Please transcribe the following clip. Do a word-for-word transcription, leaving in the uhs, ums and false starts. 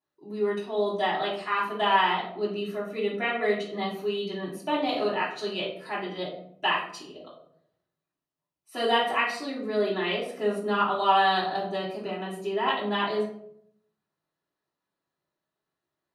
we were told that, like, half of that would be for food and beverage, and if we didn't spend it, it would actually get credited back to you. So that's actually really nice 'cause not a lotta of the cabanas do that, and that is